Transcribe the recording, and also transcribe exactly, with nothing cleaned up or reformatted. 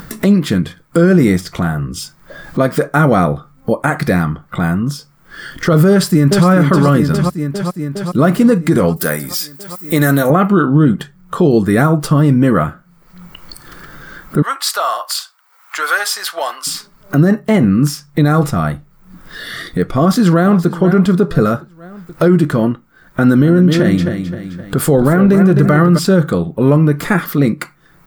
Ancient, earliest clans, like the Awal or Akdam clans, traverse the entire horizon, like in the good old days, in an elaborate route called the Altai Mirror. The route starts, traverses once, and then ends in Altai. It passes round the quadrant of the Pillar, Oedicon, and the Mirren chain, before rounding the Debaran circle along the Kaf link